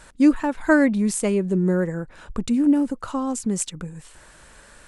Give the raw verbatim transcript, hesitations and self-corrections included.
You have heard, you say, of the murder, but do you know the cause, Mister Booth?